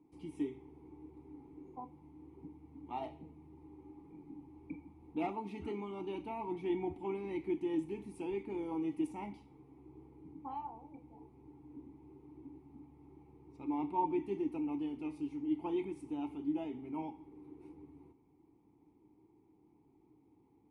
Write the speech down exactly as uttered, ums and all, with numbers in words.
Qui c'est? Ouais. Mais avant que j'éteigne mon ordinateur, avant que j'aie mon problème avec le T S deux, tu savais qu'on était cinq? Ah ouais, d'accord. Ça m'a un peu embêté d'éteindre l'ordinateur, je il croyais que c'était la fin du live, mais non.